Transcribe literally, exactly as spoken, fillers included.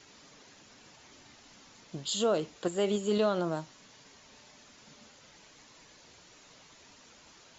джой позови зеленого